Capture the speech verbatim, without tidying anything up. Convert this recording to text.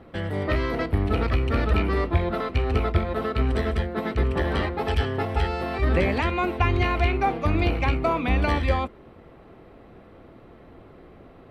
De la montaña vengo con mi canto melodioso.